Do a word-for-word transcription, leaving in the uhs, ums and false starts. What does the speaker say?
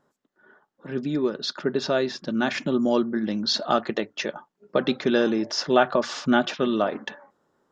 Reviewers criticized the National Mall building's architecture, particularly its lack of natural light.